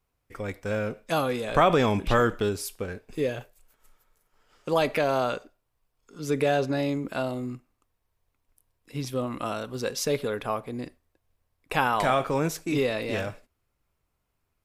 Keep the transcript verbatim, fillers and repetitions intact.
like that. Oh yeah, probably on purpose, sure. But yeah, like uh, what was the guy's name? Um, he's from uh, was that Secular Talk, isn't it? Kyle. Kyle Kulinski. Yeah, yeah. yeah.